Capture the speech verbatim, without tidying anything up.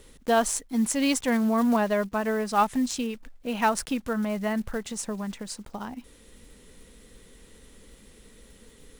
Thus, in cities during warm weather, butter is often cheap. A housekeeper may then purchase her winter supply.